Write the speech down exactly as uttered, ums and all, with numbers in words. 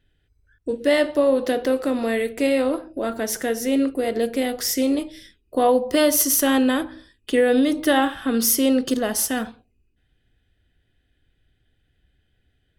Upepo utatoka mwelekeo wa kaskazini kuelekea kusini kwa upesi sana, kilomita hamsini kila saa.